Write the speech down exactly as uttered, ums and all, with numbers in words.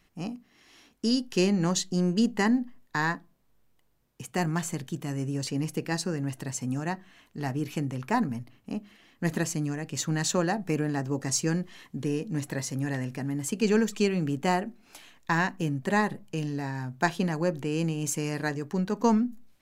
¿eh? Y que nos invitan a estar más cerquita de Dios, y en este caso de Nuestra Señora, la Virgen del Carmen, ¿eh? Nuestra Señora, que es una sola, pero en la advocación de Nuestra Señora del Carmen. Así que yo los quiero invitar a entrar en la página web de N S E radio punto com